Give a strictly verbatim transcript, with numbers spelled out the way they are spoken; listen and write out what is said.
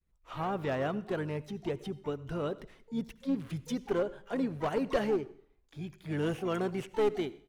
हा व्यायाम करण्याची त्याची पद्धत इतकी विचित्र आणि वाईट आहे की किळसवाणं दिसतंय ते.